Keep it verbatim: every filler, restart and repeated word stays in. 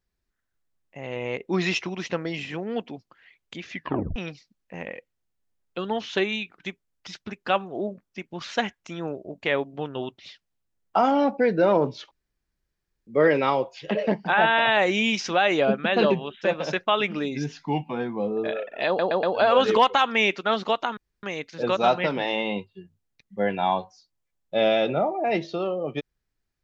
É, os estudos também junto, que ficam assim. É, eu não sei tipo, te explicar o tipo certinho o que é o burnout. Ah, perdão, desculpa. Burnout. Ah, isso aí, ó, é melhor. Você, você fala inglês. Desculpa aí, mano. É, é, é, é o esgotamento, né? O esgotamento, esgotamento. Exatamente. Burnout. É, não, é isso.